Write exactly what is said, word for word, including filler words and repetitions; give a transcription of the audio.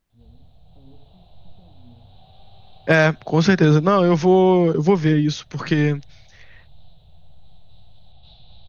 É, com certeza. Não, eu vou, eu vou ver isso, porque